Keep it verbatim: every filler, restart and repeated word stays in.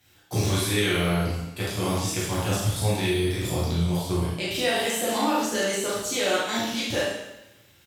composait, heu, quatre-vingt-dix-quatre-vingt-quinze pour cent des des prods de morceaux, ouais. Et puis, heu, récemment, vous avez sorti, heu, un clip